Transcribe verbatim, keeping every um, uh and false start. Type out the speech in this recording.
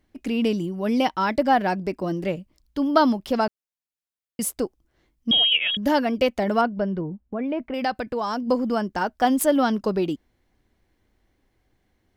ಕ್ರೀಡೆಲಿ ಒಳ್ಳೆ ಆಟಗಾರ್ರಾಗ್ಬೇಕು ಅಂದ್ರೆ ತುಂಬಾ ಮುಖ್ಯವಾಗ್ ಶಿಸ್ತು. ನೀವು ಅರ್ಧ ಗಂಟೆ ತಡವಾಗ್ ಬಂದು ಒಳ್ಳೆ ಕ್ರೀಡಾಪಟು ಆಗ್ಬಹುದು ಅಂತ ಕನ್ಸಲ್ಲೂ ಅನ್ಕೋಬೇಡಿ.